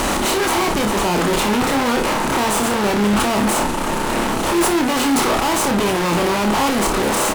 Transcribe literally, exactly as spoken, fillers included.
She was happy at the thought of returning to work, classes, and Redmond friends. Prison revisions were also being woven around Anna's place.